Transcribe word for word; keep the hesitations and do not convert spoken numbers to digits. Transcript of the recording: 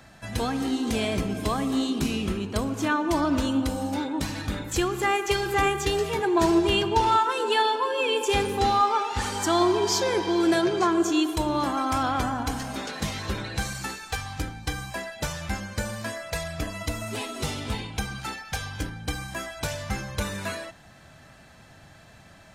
佛一言佛一语都叫我明悟，就在就在今天的梦里，我又遇见佛，总是不能忘记佛。